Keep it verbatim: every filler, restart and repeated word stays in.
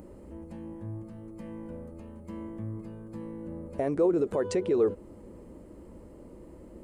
and go to the particular